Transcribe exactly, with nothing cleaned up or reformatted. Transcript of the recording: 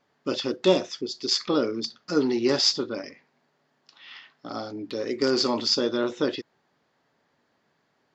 but her death was disclosed only yesterday. And uh, it goes on to say there are thirty